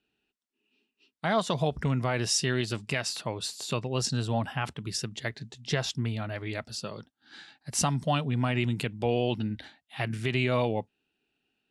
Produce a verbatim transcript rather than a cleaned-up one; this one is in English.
I also hope to invite a series of guest hosts so the listeners won't have to be subjected to just me on every episode. At some point, we might even get bold and add video or